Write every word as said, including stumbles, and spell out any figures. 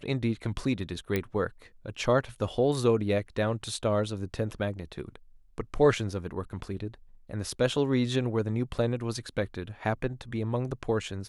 indeed completed his great work, a chart of the whole zodiac down to stars of the tenth magnitude. But portions of it were completed, and the special region where the new planet was expected happened to be among the portions